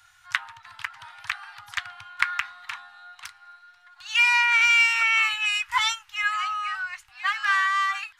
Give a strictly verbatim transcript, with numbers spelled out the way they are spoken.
Yay! Thank you! Bye-bye!